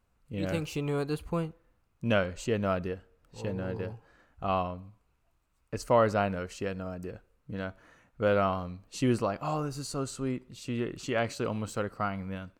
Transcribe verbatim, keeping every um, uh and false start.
You, you know? think she knew at this point? No, she had no idea. She Whoa. had no idea. Um, as far as I know, she had no idea, you know. But um, she was like, "Oh, this is so sweet." She she actually almost started crying then.